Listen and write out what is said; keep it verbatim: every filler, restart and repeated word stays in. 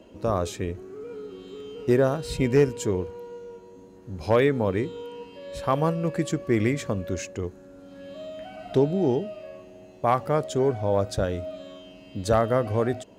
তা আসে। এরা সিঁধের চোর, ভয়ে মরে, সামান্য কিছু পেলেই সন্তুষ্ট। তবুও পাকা চোর হওয়া চাই, জাগা ঘরে